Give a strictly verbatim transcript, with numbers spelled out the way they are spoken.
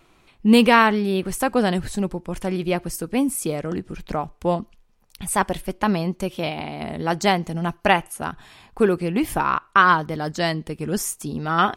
negargli questa cosa, nessuno può portargli via questo pensiero. Lui purtroppo sa perfettamente che la gente non apprezza quello che lui fa, ha della gente che lo stima